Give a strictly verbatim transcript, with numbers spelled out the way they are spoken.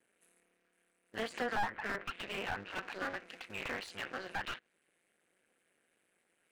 This design proved to be unpopular with the commuters, and it was eventually